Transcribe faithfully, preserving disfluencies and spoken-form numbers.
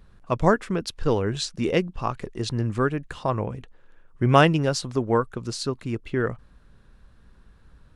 Apart from its pillars, the egg pocket is an inverted conoid, reminding us of the work of the Silky Epeira.